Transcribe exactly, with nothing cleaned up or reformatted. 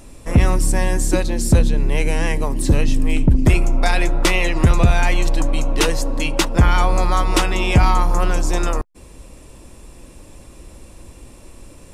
You know what I'm saying? Such and such a nigga ain't gon' touch me. Big body bench, remember I used to be dusty. Now I want my money, all hunters in the